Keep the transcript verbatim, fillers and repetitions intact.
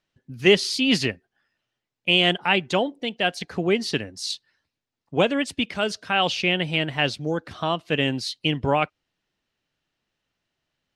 this season. And I don't think that's a coincidence. Whether it's because Kyle Shanahan has more confidence in Brock